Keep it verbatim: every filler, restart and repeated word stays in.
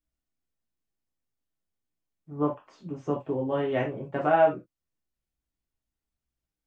بالضبط، بالضبط والله يعني أنت بقى